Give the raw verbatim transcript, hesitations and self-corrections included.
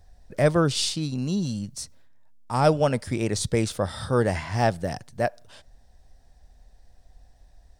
Whatever she needs, I want to create a space for her to have that. That